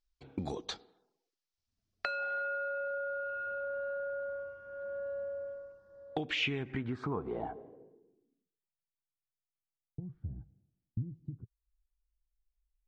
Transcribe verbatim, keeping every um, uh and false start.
год. Общее предисловие.